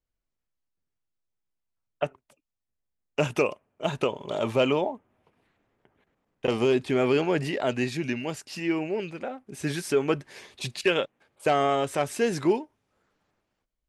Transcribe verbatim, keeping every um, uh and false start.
Att- Attends, attends, là, Valorant? T'as vrai- Tu m'as vraiment dit un des jeux les moins skillés au monde là? C'est juste en mode tu tires. C'est un, c'est un C S G O